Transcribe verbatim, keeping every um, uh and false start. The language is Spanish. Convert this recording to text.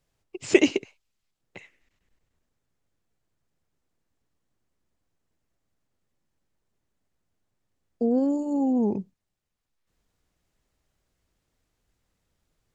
Sí. Uh,